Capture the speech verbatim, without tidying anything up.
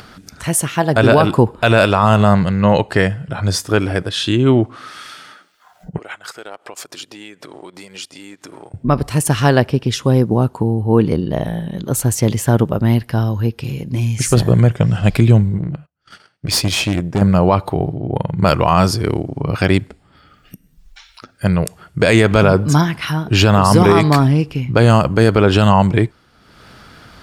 تحس حالك بواكو قلق العالم انه اوكي رح نستغل هذا الشيء و... ورح نخترع بروفيت جديد ودين جديد و... ما بتحس حالك هيك شوي بواكو هول القصص يلي صاروا بأمريكا وهيك ناس مش بس بأمريكا، نحن كل يوم بيصير شيء قدامنا واكو ومقله عازي وغريب انه بأي بلد معك حق جنى عمرك هيك بأي بلد جنى عمرك